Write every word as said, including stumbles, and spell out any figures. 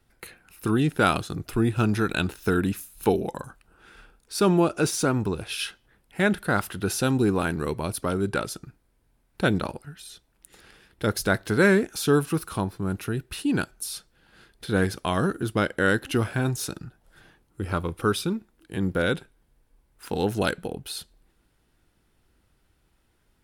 three thousand three hundred thirty-four. Somewhat assemblish. Handcrafted assembly line robots by the dozen. ten dollars. Duck Stack Today, served with complimentary peanuts. Today's art is by Eric Johansson. We have a person in bed full of light bulbs.